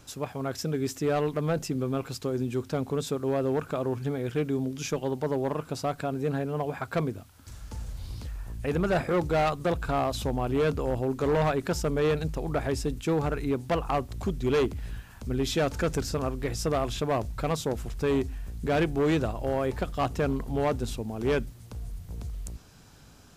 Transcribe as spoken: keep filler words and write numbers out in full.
subax wanaagsan dhageystayaal dhamaantiinba meel kasta oo idin joogtaan kuna soo dhawaada warka aroornimo ee Radio Muqdisho qodobada wararka saakaan idin haynana waxa kamid ah ciidamada xoogga dalka Soomaaliyeed oo howlgalo ay ka sameeyeen inta u dhaxaysa Jowhar iyo Balcad ku dilay maleeshiyaad ka tirsan argagixisada Al-Shabaab kana soo furtay gaari booyada oo ay ka qaateen muwaadin Soomaaliyeed